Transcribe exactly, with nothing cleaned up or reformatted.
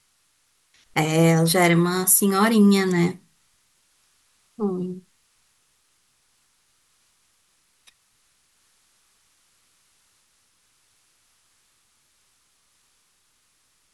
É, ela já era uma senhorinha, né? Hum.